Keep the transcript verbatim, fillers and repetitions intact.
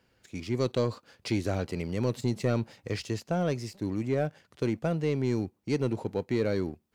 životoch či zahlteným nemocniciam ešte stále existujú ľudia, ktorí pandémiu jednoducho popierajú.